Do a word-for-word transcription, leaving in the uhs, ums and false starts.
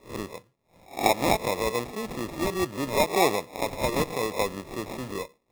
Однако в этом случае следует быть готовым отказаться от позиции себя.